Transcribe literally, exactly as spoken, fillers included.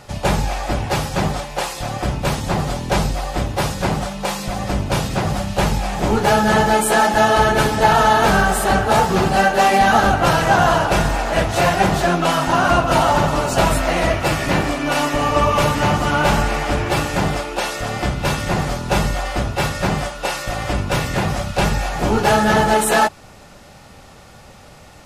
ಭೂತನಾದ ಸದಾನಂದ ಸರ್ವಭೂತ ದಯಾಪರ ರಕ್ಷ ರಕ್ಷ ಮಹಾಬಾಹೋ ಶಾಸ್ತ್ರೇ ನಮೋ ನಮಃ. ಭೂತನಾದ